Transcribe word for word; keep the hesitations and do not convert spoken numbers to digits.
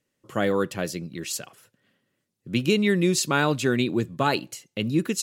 prioritizing yourself. Begin your new smile journey with Byte, and you could